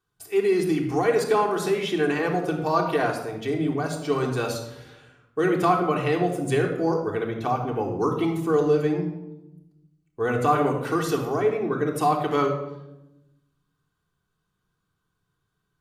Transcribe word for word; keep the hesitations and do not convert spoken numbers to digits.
It is the brightest conversation in Hamilton podcasting. Jamie West joins us. We're going to be talking about Hamilton's airport. We're going to be talking about working for a living. We're going to talk about cursive writing. We're going to talk about